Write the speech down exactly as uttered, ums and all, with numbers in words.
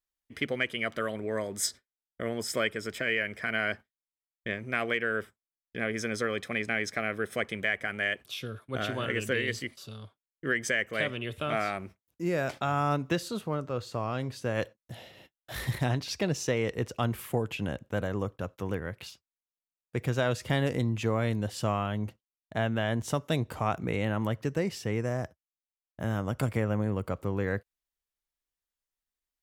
people making up their own worlds. They're almost like Ezechiel and kind of, you know, now later, you know, he's in his early twenties now. He's kind of reflecting back on that. Sure, what you uh, wanted I guess to be. I guess you, so. Exactly. Kevin, your thoughts? Um, yeah, um, this is one of those songs that I'm just gonna say it. It's unfortunate that I looked up the lyrics because I was kind of enjoying the song, and then something caught me, and I'm like, "Did they say that?" And I'm like, "Okay, let me look up the lyric."